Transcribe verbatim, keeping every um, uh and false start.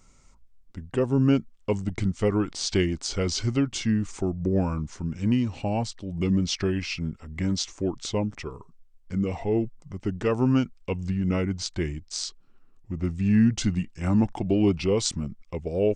The government of the Confederate States has hitherto forborne from any hostile demonstration against Fort Sumter, in the hope that the government of the United States, with a view to the amicable adjustment of all